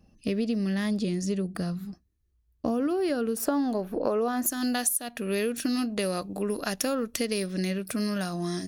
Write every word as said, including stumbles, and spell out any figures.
ebiri mu langi enzirugavu. Oluuyi olusongovu olwa nsonda ssatu lwe lutunudde waggulu ate olutereevu ne lutunula wansi.